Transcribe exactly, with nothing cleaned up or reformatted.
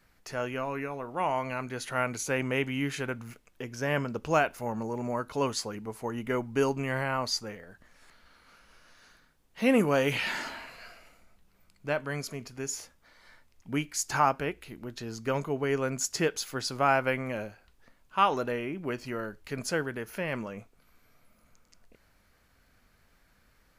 tell y'all y'all are wrong. I'm just trying to say maybe you should have examined the platform a little more closely before you go building your house there. Anyway, that brings me to this week's topic, which is Gunkel Whalen's tips for surviving a holiday with your conservative family.